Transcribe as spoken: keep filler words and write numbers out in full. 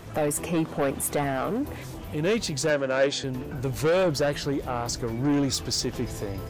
those key points down. In each examination, the verbs actually ask a really specific thing.